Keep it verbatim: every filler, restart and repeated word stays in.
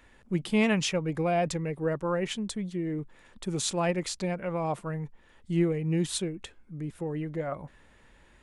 We can and shall be glad to make reparation to you to the slight extent of offering you a new suit before you go.